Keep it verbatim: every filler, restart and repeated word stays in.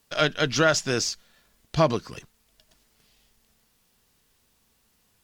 uh, address this publicly.